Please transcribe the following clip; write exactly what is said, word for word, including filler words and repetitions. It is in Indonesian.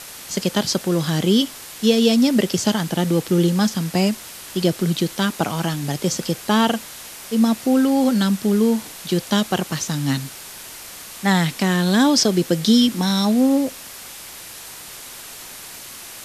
sekitar sepuluh hari, biayanya berkisar antara dua puluh lima sampai tiga puluh juta per orang, berarti sekitar lima puluh sampai enam puluh juta per pasangan. Nah, kalau Sobi Pegi mau